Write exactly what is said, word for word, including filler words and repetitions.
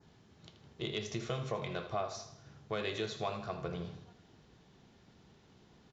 It is different from in the past, where they just one company.